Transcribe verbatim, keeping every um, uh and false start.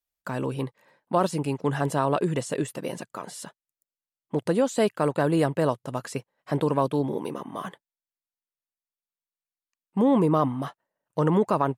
seikkailuihin, varsinkin kun hän saa olla yhdessä ystäviensä kanssa. Mutta jos seikkailu käy liian pelottavaksi, hän turvautuu muumimammaan. Muumimamma on mukavan